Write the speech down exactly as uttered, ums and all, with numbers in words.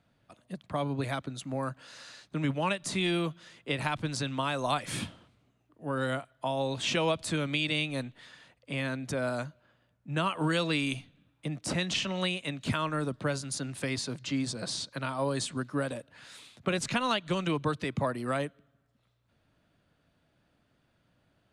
It probably happens more than we want it to. It happens in my life, where I'll show up to a meeting and and uh, not really intentionally encounter the presence and face of Jesus, and I always regret it. But it's kind of like going to a birthday party, right?